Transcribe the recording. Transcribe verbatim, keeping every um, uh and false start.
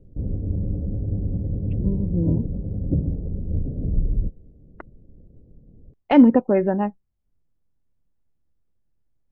Uhum. É muita coisa, né?